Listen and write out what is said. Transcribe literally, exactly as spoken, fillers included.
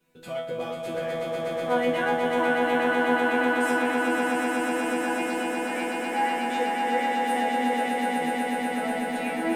Talk about today. I know.